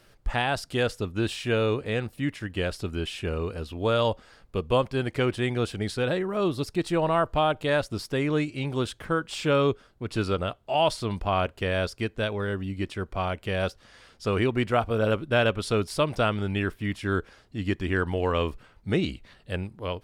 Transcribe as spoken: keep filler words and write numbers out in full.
past guest of this show and future guest of this show as well, but bumped into Coach English and he said, hey, Rose, let's get you on our podcast, the Staley English Kurt Show, which is an awesome podcast. Get that wherever you get your podcast. So he'll be dropping that that episode sometime in the near future. You get to hear more of me. And, well,